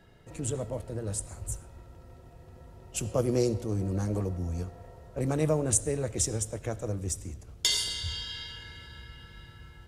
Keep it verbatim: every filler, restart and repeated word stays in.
Chiuse la porta della stanza. Sul pavimento, in un angolo buio, rimaneva una stella che si era staccata dal vestito.